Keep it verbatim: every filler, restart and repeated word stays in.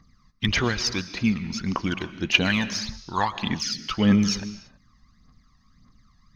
Interested teams included the Giants, Rockies, Twins,